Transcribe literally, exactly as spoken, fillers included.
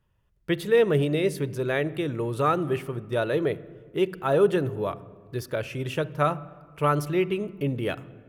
पिछले महीने स्विट्ज़रलैंड के लोज़ान विश्वविद्यालय में एक आयोजन हुआ जिसका शीर्षक था ट्रांसलेटिंग इंडिया।